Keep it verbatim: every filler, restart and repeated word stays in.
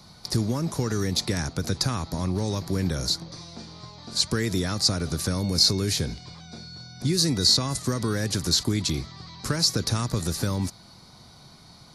to one quarter inch gap at the top on roll-up windows. Spray the outside of the film with solution. Using the soft rubber edge of the squeegee, press the top of the film